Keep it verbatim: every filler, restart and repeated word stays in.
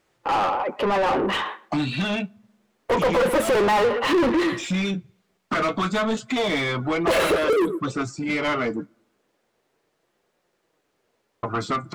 Ay, qué mala onda. Uh-huh. Poco y profesional. Sí, pero pues ya ves que, bueno, pues así era la educación. Profesor